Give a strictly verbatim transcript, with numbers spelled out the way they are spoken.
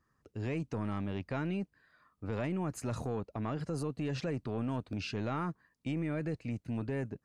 רייטון האמריקנית, וראינו הצלחות. המערכת הזאת יש לה יתרונות משלה, היא מיועדת להתמודד